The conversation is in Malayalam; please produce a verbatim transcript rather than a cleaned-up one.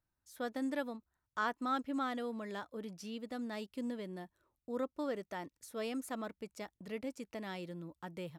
സ്വതന്ത്രവും ആത്മാഭിമാനവുമുള്ള ഒരു ജീവിതം നയിക്കുന്നുവെന്ന് ഉറപ്പുവരുത്താൻ സ്വയം സമർപ്പിച്ച ദൃഢചിത്തനായിരുന്നു അദ്ദേഹം.